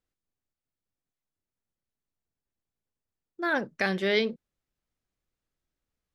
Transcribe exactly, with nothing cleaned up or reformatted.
那感觉